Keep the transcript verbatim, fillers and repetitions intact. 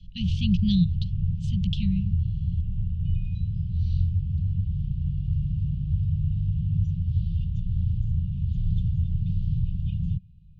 I think not, said the carrier.